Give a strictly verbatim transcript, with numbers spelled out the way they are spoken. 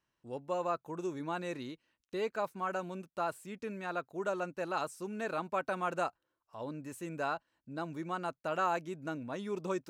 ಒಬ್ಬವಾ ಕುಡ್ದು ವಿಮಾನೇರಿ take off ಮಾಡಮುಂದ್ ತಾ ಸೀಟಿನ್ ಮ್ಯಾಲ ಕೂಡಲ್ಲಂತೆಲ್ಲಾ ಸುಮ್ನೆ ರಂಪಾಟ ಮಾಡ್ದಾ, ಅವನ್ದಿಸಿಂದ ನಮ್ ವಿಮಾನ ತಡಾ ಆಗಿದ್ ನಂಗ್ ಮೈಯುರದ್ಹೋಯ್ತು.